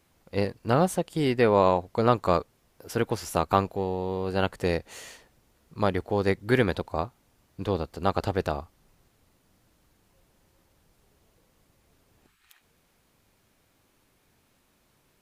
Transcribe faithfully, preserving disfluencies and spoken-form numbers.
え、長崎では他なんか、それこそさ、観光じゃなくて、まあ旅行でグルメとか、どうだった？なんか食べた？